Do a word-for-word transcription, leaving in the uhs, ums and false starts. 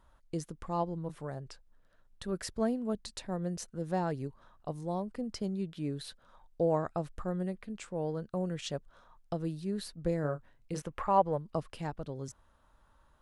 is the problem of rent, to explain what determines the value of long-continued use or of permanent control and ownership of a use bearer is the problem of capitalism.